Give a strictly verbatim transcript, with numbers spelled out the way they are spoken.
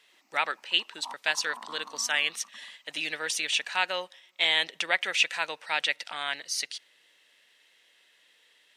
Robert Pape, who's professor of political science at the University of Chicago and director of Chicago Project on Security.